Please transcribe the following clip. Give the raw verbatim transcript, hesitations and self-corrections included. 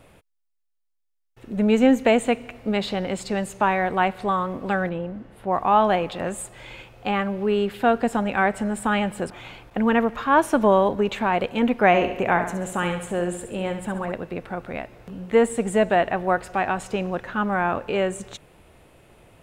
The museum's basic mission is to inspire lifelong learning for all ages, and we focus on the arts and the sciences. And whenever possible, we try to integrate the arts and the sciences in some way that would be appropriate. This exhibit of works by Austin Wood-Comereau is